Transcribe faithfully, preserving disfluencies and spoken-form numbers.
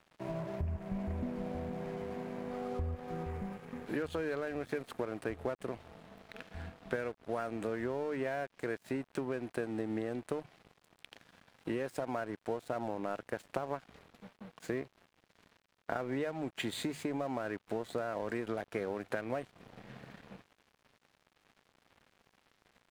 Yo soy del año mil novecientos cuarenta y cuatro, pero cuando yo ya crecí tuve entendimiento y esa mariposa monarca estaba, ¿sí? Había muchísima mariposa, ahorita la que ahorita no hay.